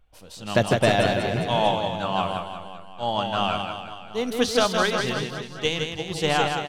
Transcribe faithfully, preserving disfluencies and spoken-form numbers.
And I'm That's a bad idea. Oh, no. Oh, no. Then for some reason, Dan pulls out